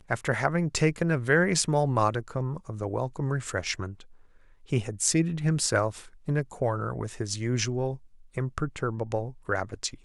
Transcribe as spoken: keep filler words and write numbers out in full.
After having taken a very small modicum of the welcome refreshment, he had seated himself in a corner with his usual imperturbable gravity.